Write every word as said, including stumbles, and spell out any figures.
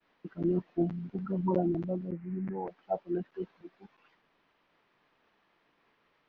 kumenyekana ku mbuga nkoranyambaga zirimo WhatsApp na Facebook